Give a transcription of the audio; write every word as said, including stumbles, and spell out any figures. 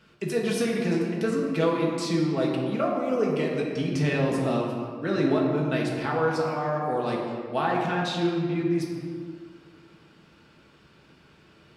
It's interesting because it doesn't go into, like, you don't really get the details of really what Moon Knight's powers are, or like, why can't you imbue these